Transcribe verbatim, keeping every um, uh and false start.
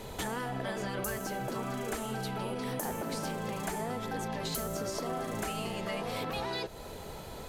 Разорвать эту нить в ней, отпустить меня, что прощаться с обидой.